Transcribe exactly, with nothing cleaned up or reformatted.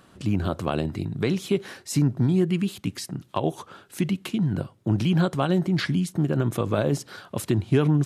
Linhart Valentin, welche sind mir die wichtigsten, auch für die Kinder? Und Linhart Valentin schließt mit einem Verweis auf den Hirn